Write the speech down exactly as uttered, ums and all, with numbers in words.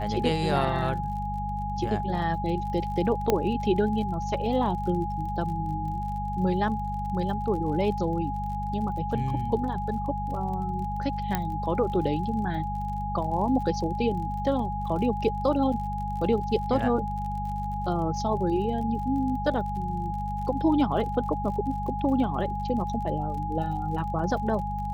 là những cái uh... chị yeah. định là cái cái cái độ tuổi thì đương nhiên nó sẽ là từ tầm mười lăm tuổi đổ lên rồi, nhưng mà cái phân khúc cũng là phân khúc uh, khách hàng có độ tuổi đấy nhưng mà có một cái số tiền, tức là có điều kiện tốt hơn, có điều kiện tốt yeah. hơn uh, so với những, tức là cũng thu nhỏ đấy, phân khúc nó cũng cũng thu nhỏ đấy chứ nó không phải là là là quá rộng đâu.